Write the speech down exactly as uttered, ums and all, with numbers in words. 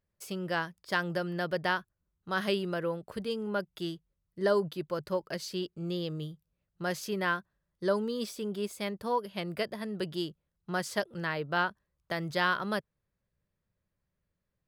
ꯁꯤꯡꯒ ꯆꯥꯡꯗꯝꯅꯕꯗ ꯃꯍꯩ ꯃꯔꯣꯡ ꯈꯨꯗꯤꯡꯃꯛꯀꯤ ꯂꯧꯒꯤ ꯄꯣꯠꯊꯣꯛ ꯑꯁꯤ ꯅꯦꯝꯃꯤ, ꯃꯁꯤꯅ ꯂꯧꯃꯤꯁꯤꯡꯒꯤ ꯁꯦꯟꯊꯣꯛ ꯍꯦꯟꯒꯠꯍꯟꯕꯒꯤ ꯃꯁꯛ ꯅꯥꯏꯕ ꯇꯥꯟꯖꯥ ꯑꯃ